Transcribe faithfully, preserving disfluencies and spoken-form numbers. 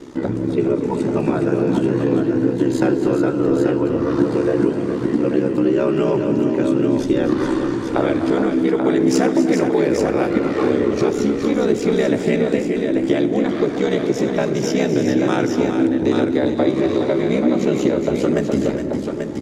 Sino hermosa tomada, el salto de la luz, la obligatoriedad o no, en el caso inicial. A ver, yo no quiero polemizar porque no puedo, ¿verdad? Yo sí quiero decirle a la gente que algunas cuestiones que se están diciendo en el marco de lo que al país le toca vivir no son ciertas, son mentiras.